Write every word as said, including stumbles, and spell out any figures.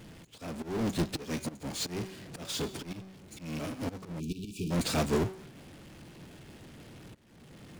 travaux ont été récompensés par ce prix qui a recommandé différents travaux.